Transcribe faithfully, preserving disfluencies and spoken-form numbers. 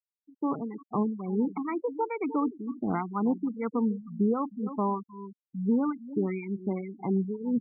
in its own way, and I just wanted to go deeper. I wanted to hear from real people's real experiences and really